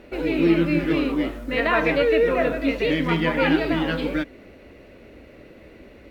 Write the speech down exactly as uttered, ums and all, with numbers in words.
Oui, oui, le plus jaune, oui. Mais là, elle était pour le petit. Mais il y a bien un complètement.